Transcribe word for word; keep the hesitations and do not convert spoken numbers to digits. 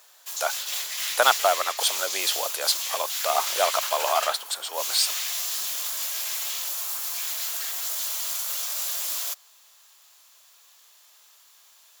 Tänä päivänä, kun semmoinen viisivuotias aloittaa jalkapalloharrastuksen Suomessa.